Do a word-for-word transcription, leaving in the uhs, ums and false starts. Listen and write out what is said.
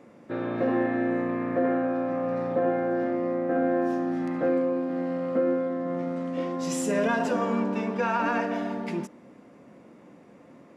She said, I don't think I can